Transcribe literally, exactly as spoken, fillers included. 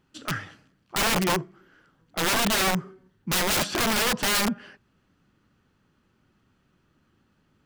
I love you. I really do. My last time, my whole time.